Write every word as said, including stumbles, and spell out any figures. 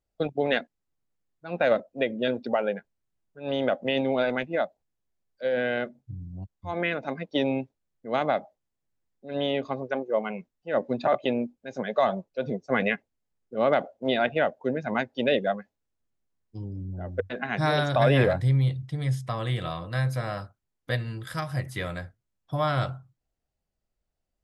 คุณภูมิเนี่ยตั้งแต่แบบเด็กยันปัจจุบันเลยเนี่ยมันมีแบบเมนูอะไรไหมที่แบบเอออืมพ่อแม่เราทำให้กินหรือว่าแบบมันมีความทรงจำเกี่ยวกับมันที่แบบคุณชอบกินในสมัยก่อนจนถึงสมัยเนี้ยหรือว่าแบบมีอะไรที่แบบคุณไม่สามารถกินได้อีกแล้วไหมอืแบบเป็นมอาหารถ้าที่มีสตออารี่ดีกว่าหารที่มีที่มีสตอรี่เหรอน่าจะเป็นข้าวไข่เจียวนะเพราะว่า